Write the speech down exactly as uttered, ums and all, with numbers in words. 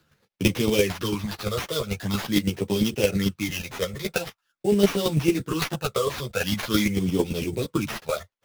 Прикрываясь должностью наставника наследника планетарной империи Александритов, он на самом деле просто пытался утолить свое неуемное любопытство.